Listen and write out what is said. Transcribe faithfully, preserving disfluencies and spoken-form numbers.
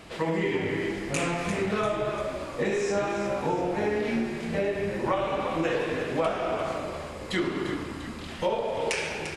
From here, pick up, essa, open, and right, left. One, two, oh.